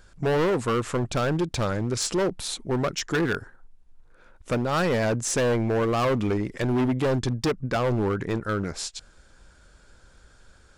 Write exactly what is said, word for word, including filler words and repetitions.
Moreover, from time to time the slopes were much greater. The naiad sang more loudly, and we began to dip downward in earnest.